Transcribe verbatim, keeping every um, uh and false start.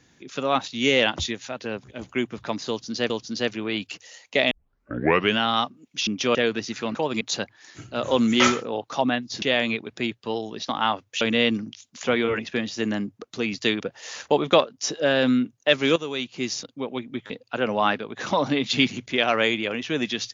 For the last year, actually, I've had a, a group of consultants, consultants every week getting a webinar. Enjoy this if you want, calling it to uh, unmute or comment, sharing it with people. It's not our showing in, throw your own experiences in, then please do. But what we've got um, every other week is what we, we I don't know why, but we call it G D P R radio, and it's really just